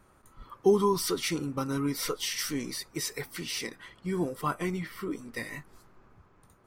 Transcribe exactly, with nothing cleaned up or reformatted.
Although searching in binary search trees is efficient, you won't find any fruit in there.